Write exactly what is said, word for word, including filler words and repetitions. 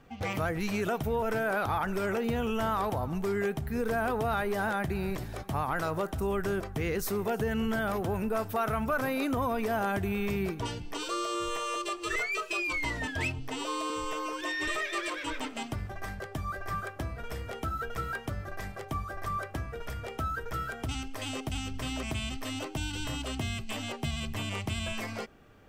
வழியில போற ஆண்களை எல்லாம் வம்பிழுக்கிற வாயாடி ஆணவத்தோடு பேசுவதென்ன உங்க பரம்பரை நோயாடி